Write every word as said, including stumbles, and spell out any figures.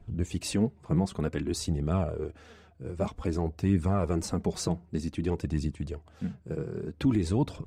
de fiction, vraiment ce qu'on appelle le cinéma, euh, euh, va représenter vingt à vingt-cinq pour cent des étudiantes et des étudiants. Mmh. Euh, tous les autres